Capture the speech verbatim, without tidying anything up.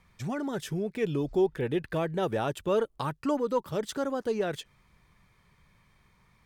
મૂંઝવણમાં છું કે લોકો ક્રેડિટ કાર્ડના વ્યાજ પર આટલો બધો ખર્ચ કરવા તૈયાર છે.